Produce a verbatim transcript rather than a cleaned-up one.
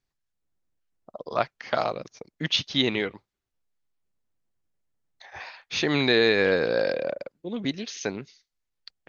Allah kahretsin. üç iki yeniyorum. Şimdi bunu bilirsin.